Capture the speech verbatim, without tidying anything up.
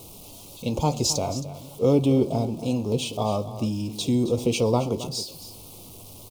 In Pakistan, Urdu and English are the two official languages.